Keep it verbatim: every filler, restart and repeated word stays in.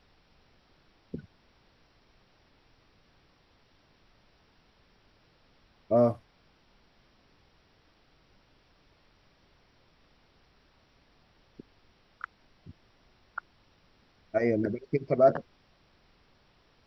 اه. ايوه، ما بالك انت بقى.